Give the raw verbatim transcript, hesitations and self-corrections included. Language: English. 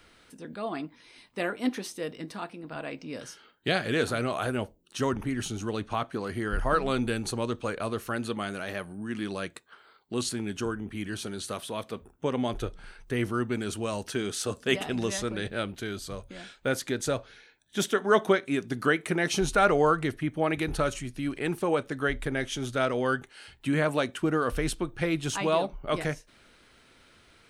they're going that are interested in talking about ideas. Yeah, it is. I know. I know. Jordan Peterson's really popular here at Heartland, and some other play other friends of mine that I have really like listening to Jordan Peterson and stuff. So I'll have to put them onto Dave Rubin as well too, so they yeah, can exactly. listen to him too. So yeah. that's good. So just real quick, the great connections dot org. If people want to get in touch with you, info at the great connections dot org. Do you have like Twitter or Facebook page as I well? Do. Okay. Yes.